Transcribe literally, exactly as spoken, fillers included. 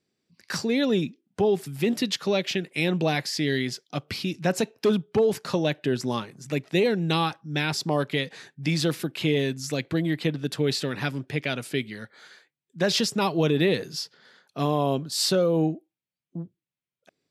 clearly both Vintage Collection and Black Series, that's like, those both collectors lines. Like they are not mass market. These are for kids. Like bring your kid to the toy store and have them pick out a figure. That's just not what it is. Um, so